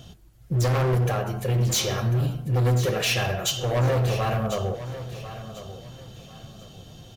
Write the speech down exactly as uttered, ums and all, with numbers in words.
Già all'età di tredici anni dovette lasciare la scuola e trovare un lavoro.